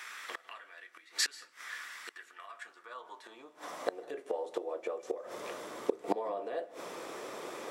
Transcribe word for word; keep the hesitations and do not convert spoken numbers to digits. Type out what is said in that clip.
an automatic breathing system, the different options available to you, and the pitfalls to watch out for. With more on that,